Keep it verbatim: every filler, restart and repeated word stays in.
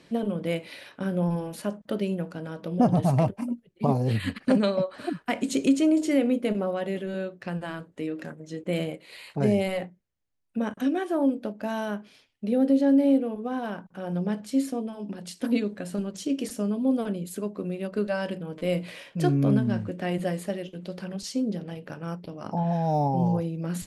なので、あの、さっとでいいのかなと思うんですけど、はい。あの、あ、一、一日で見て回れるかなっていう感じで、はい。で、まあ、アマゾンとかリオデジャネイロはあの街その街というかその地域そのものにすごく魅力があるので、うちょっと長くん。滞在されると楽しいんじゃないかなとはああ。思います